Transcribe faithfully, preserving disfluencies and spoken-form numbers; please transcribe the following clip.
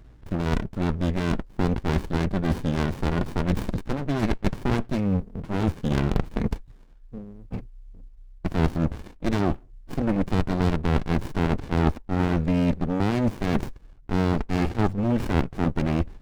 for, for a bigger print work later this year. So, so it's, it's going to be a exciting growth year, I think. Mm-hmm. Because, uh, you know, something we talk a lot about is that uh, for the, the mindset of a health news company,